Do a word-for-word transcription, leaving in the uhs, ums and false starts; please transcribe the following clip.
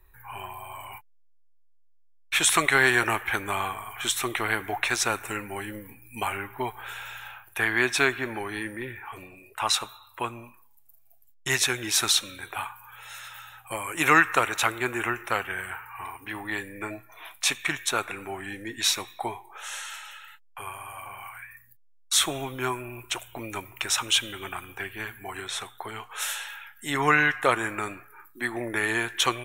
어, 휴스턴교회연합회나 휴스턴교회 목회자들 모임 말고 대외적인 모임이 한 다섯 번 예정이 있었습니다. 어, 일월 달에, 작년 일월 달에 어, 미국에 있는 집필자들 모임이 있었고 어, 이십 명 조금 넘게, 삼십 명은 안 되게 모였었고요. 이월 달에는 미국 내에 전